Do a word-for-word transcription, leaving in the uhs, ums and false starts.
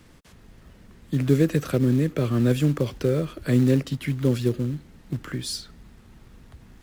Il devait être amené par un avion porteur à une altitude d'environ ou plus.